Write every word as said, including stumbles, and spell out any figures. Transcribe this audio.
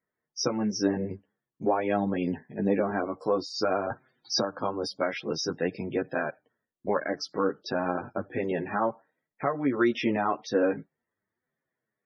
someone's in Wyoming and they don't have a close uh, sarcoma specialist, that they can get that more expert uh, opinion. How how are we reaching out to